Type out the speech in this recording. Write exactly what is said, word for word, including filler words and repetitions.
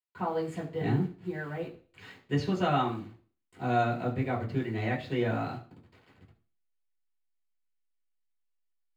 colleagues have been yeah. here, right? This was um, uh, a big opportunity. I actually, uh,